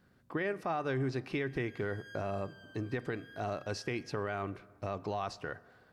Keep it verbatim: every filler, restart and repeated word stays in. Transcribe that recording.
grandfather, who's a caretaker uh, in different uh, estates around uh, Gloucester.